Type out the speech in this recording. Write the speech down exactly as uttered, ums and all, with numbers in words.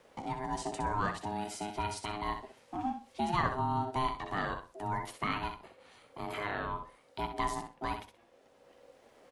Have you ever listened to or watched Louis C K stand up? Mm-hmm. He's got a whole bit about the word faggot and how it doesn't, like,